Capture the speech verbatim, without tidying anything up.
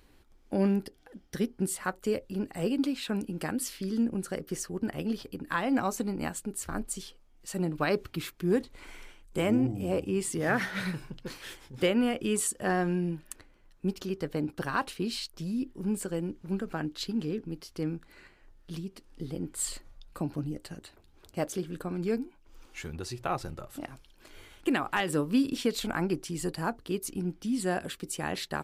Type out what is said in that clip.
Und drittens, habt ihr ihn eigentlich schon in ganz vielen unserer Episoden, eigentlich in allen außer den ersten zwanzig, seinen Vibe gespürt. Denn uh. er ist, ja, denn er ist ähm, Mitglied der Band Bratfisch, die unseren wunderbaren Jingle mit dem Lied Lenz komponiert hat. Herzlich willkommen, Jürgen. Schön, dass ich da sein darf. Ja. Genau, also wie ich jetzt schon angeteasert habe, geht es in dieser Spezialstaffel